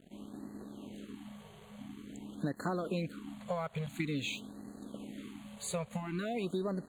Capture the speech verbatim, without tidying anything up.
the color ink all have been finished. So for now, if we want to